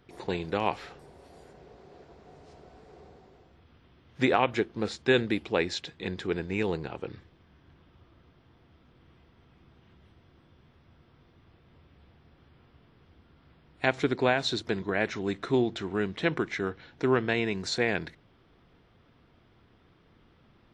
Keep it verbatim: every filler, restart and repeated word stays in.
cleaned off. The object must then be placed into an annealing oven. After the glass has been gradually cooled to room temperature, the remaining sand